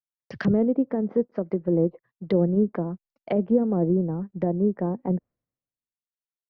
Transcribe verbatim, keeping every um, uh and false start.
The community consists of the village Donica, Agia Marina, Danica, and